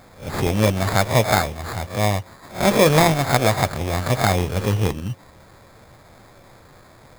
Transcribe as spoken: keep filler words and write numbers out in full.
เสียเงินนะครับเข้าไปนะครับก็ถ้าโซนแรกนะครับเราขับย้อนเข้าไปเราจะเห็น